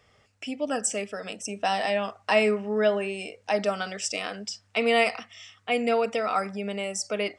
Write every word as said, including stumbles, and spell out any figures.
People that say fur makes you fat, I don't, I really, I don't understand. I mean, I, I know what their argument is, but it,